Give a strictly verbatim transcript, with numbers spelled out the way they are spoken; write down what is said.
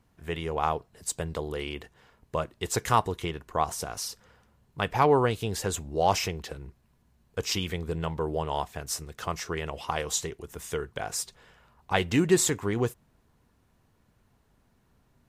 video out. It's been delayed, but it's a complicated process. My power rankings has Washington achieving the number one offense in the country and Ohio State with the third best. I do disagree with